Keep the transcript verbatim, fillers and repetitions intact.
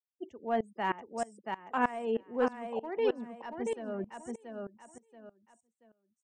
was that was that I was recording episodes episodes episodes episodes